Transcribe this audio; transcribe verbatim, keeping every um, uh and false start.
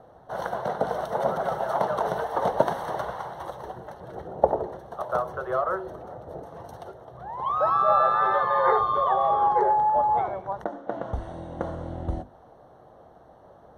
Outbound to the Otters.